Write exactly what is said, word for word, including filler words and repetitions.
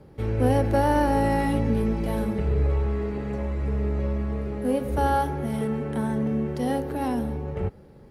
We're burning down. We've fallen underground.